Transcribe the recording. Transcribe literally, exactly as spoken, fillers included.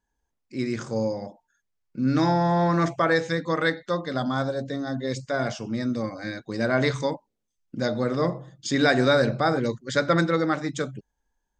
y dijo, no nos parece correcto que la madre tenga que estar asumiendo eh, cuidar al hijo, ¿de acuerdo? Sin la ayuda del padre. Lo- exactamente lo que me has dicho tú.